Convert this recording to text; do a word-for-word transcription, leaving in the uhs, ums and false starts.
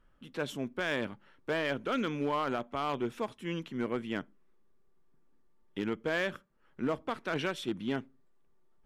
dit à son père, « Père, donne-moi la part de fortune qui me revient. » Et le père leur partagea ses biens.